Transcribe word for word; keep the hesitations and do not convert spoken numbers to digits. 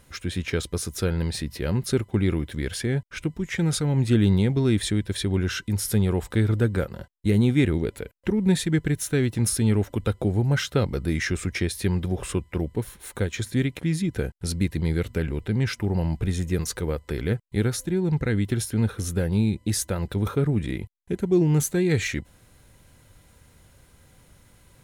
что сейчас по социальным сетям циркулирует версия, что путча на самом деле не было и все это всего лишь инсценировка Эрдогана. Я не верю в это. Трудно себе представить инсценировку такого масштаба, да еще с участием двухсот трупов в качестве реквизита, сбитыми вертолетами, штурмом президентского отеля и расстрелом правительственных зданий из танковых орудий. Это был настоящий